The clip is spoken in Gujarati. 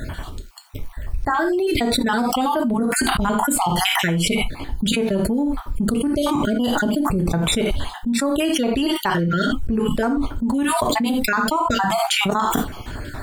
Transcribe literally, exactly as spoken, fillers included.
તાલની રચના ત્રણ મૂળભૂત ભાગો સાથે થાય છે, જે લઘુ, ધૃતમ અને અનુકૃતક છે. જો કે જટિલ તાલમાં પ્લુતમ, ગુરુ અને કાકાપાદન જેવા